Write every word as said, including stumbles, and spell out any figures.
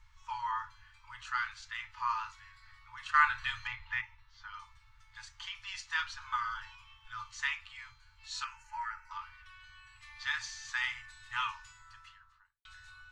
far, and we're trying to stay positive, and we're trying to do big things. So just keep these steps in mind, and it'll take you so far in life. Just say no.